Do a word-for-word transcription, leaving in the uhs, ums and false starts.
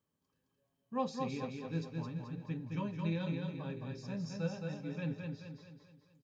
Rossi up to this point had been jointly owned by Vicenza and Juventus.